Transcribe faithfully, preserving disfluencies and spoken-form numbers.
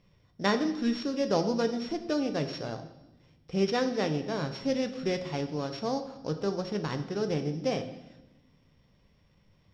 나는 불 속에 너무 많은 쇳덩이가 있어요. 대장장이가 쇠를 불에 달구어서 어떤 것을 만들어내는데